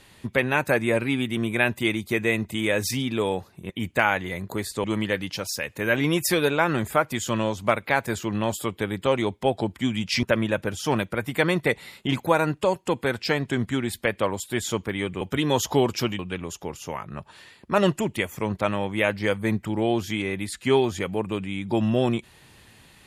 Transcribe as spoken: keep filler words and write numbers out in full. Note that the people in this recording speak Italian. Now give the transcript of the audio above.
Impennata di arrivi di migranti e richiedenti asilo in Italia in questo duemiladiciassette. Dall'inizio dell'anno infatti sono sbarcate sul nostro territorio poco più di cinquantamila persone, praticamente il quarantotto per cento in più rispetto allo stesso periodo, primo scorcio dello scorso anno. Ma non tutti affrontano viaggi avventurosi e rischiosi a bordo di gommoni